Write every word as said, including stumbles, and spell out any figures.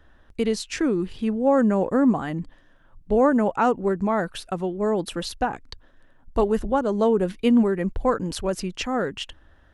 It is true he wore no ermine, bore no outward marks of a world's respect, but with what a load of inward importance was he charged!